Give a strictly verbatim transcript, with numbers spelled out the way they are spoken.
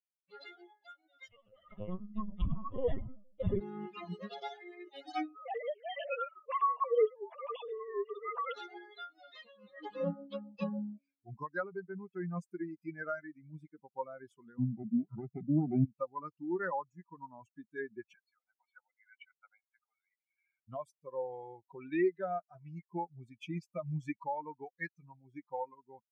Un cordiale benvenuto ai nostri itinerari di musiche popolari sulle onde di Rete due, le intavolature, oggi con un ospite d'eccezione, possiamo dire certamente così. Nostro collega, amico, musicista, musicologo, etnomusicologo